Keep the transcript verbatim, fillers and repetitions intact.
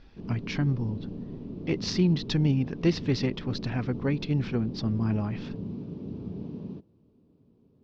I trembled. It seemed to me that this visit was to have a great influence on my life.